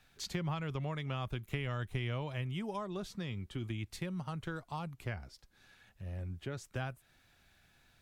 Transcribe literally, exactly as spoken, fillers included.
It's Tim Hunter, the Morning Mouth at K R K O, and you are listening to the Tim Hunter Oddcast. And just that